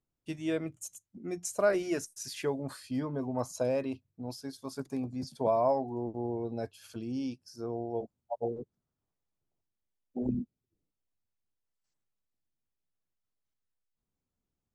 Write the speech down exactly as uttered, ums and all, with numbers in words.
Queria me, dis- me distrair, assistir algum filme, alguma série. Não sei se você tem visto algo, Netflix ou, ou-